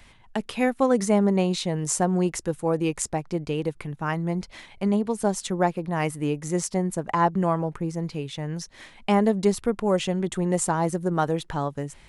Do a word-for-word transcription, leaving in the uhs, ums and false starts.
A careful examination some weeks before the expected date of confinement enables us to recognize the existence of abnormal presentations and of disproportion between the size of the mother's pelvis